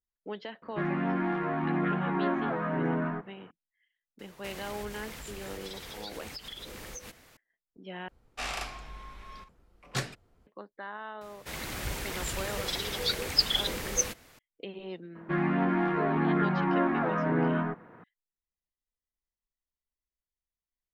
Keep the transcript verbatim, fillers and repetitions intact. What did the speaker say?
muchas cosas. Al menos a mí sí, a veces me, me juega unas y yo digo como, bueno, ya he acostado, que no puedo dormir. Entonces, a veces, em, hubo una noche que me pasó que